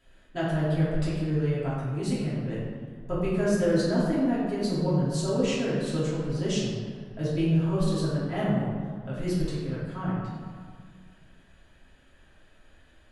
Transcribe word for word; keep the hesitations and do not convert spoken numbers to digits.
Not that I care particularly about the music end of it, but because there is nothing that gives a woman so assured social position as being the hostess of an animal of his particular kind.